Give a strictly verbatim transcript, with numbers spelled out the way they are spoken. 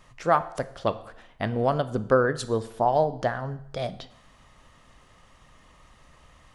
Drop the cloak, and one of the birds will fall down dead.